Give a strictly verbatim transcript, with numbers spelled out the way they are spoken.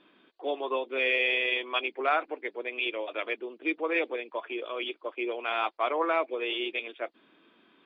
cómodos de manipular, porque pueden ir o a través de un trípode, o pueden cogido, o ir cogido una farola, o pueden ir en el sartén